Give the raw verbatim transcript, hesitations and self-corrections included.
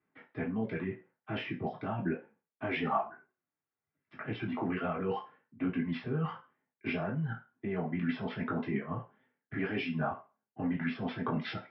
tellement elle est insupportable, ingérable. Elle se découvrira alors deux demi-sœurs, Jeanne, née en mille huit cent cinquante et un, puis Regina, en mille huit cent cinquante-cinq.